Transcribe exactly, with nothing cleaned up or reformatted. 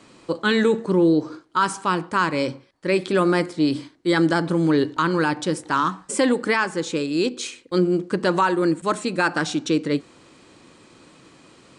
În lucru, asfaltare, trei kilometri i-am dat drumul anul acesta. Se lucrează și aici. În câteva luni vor fi gata și cei trei